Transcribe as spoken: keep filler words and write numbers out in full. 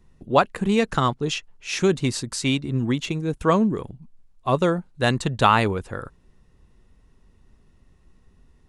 What could he accomplish should he succeed in reaching the throne room, other than to die with her?